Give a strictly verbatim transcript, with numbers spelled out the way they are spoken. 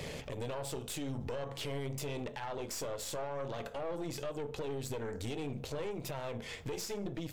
And then also too, Bub Carrington, Alex uh, Sarr, like all these other players that are getting playing time, they seem to be